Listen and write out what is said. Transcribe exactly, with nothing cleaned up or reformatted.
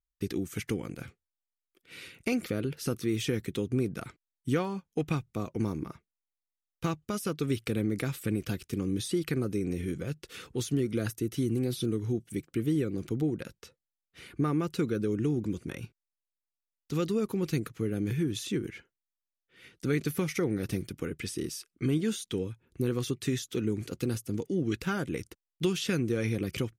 lite oförstående. En kväll satt vi i köket åt middag. Jag och pappa och mamma. Pappa satt och vickade med gaffeln i takt till någon musik han hade in i huvudet och smygläste i tidningen som låg hopvikt bredvid honom på bordet. Mamma tuggade och log mot mig. Det var då jag kom att tänka på det där med husdjur. Det var inte första gången jag tänkte på det precis, men just då, när det var så tyst och lugnt att det nästan var outhärdligt, då kände jag i hela kroppen